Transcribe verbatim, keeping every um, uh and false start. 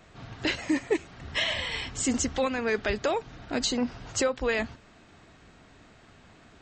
Синтепоновые пальто, очень теплые.